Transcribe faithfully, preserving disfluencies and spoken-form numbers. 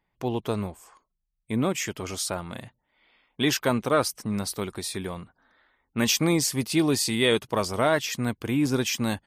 полутонов. И ночью то же самое. Лишь контраст не настолько силен. Ночные светила сияют прозрачно, призрачно,